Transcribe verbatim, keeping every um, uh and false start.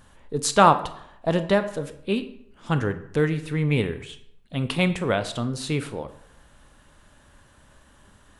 It stopped at a depth of eight hundred thirty-three meters and came to rest on the seafloor.